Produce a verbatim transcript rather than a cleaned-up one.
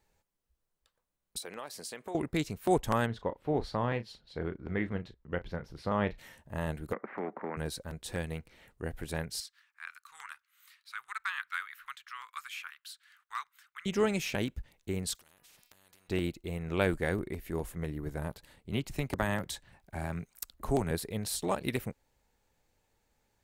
So nice and simple, repeating four times, got four sides, so the movement represents the side, and we've got the four corners, and turning represents uh, the corner. So what about, though, if we want to draw other shapes? Well, when you're drawing a shape in Scratch, and indeed in Logo, if you're familiar with that, you need to think about um, corners in slightly different